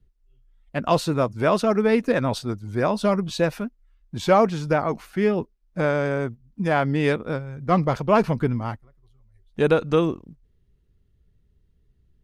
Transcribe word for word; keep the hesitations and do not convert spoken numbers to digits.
En als ze dat wel zouden weten en als ze dat wel zouden beseffen, zouden ze daar ook veel uh, ja, meer uh, dankbaar gebruik van kunnen maken. Ja, dat... dat...